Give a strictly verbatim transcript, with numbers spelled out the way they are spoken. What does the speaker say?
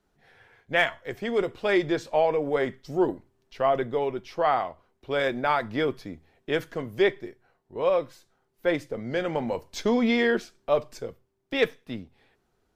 Now, if he would have played this all the way through, tried to go to trial, pled not guilty, if convicted, Ruggs faced a minimum of two years up to fifty.